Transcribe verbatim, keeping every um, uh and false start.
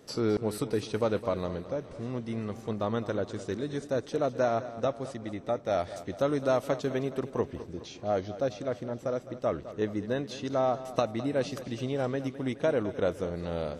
o sută și ceva de parlamentari. Unul din fundamentele acestei legi este acela de a da posibilitatea spitalului de a face venituri proprii. Deci a ajuta și la finanțarea spitalului. Evident și la stabilirea și sprijinirea medicului care lucrează în